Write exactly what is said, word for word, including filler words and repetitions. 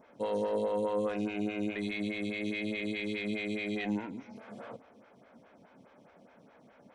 الضالين.